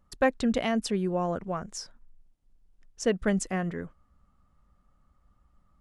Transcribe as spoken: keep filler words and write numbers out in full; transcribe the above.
Expect him to answer you all at once," said Prince Andrew.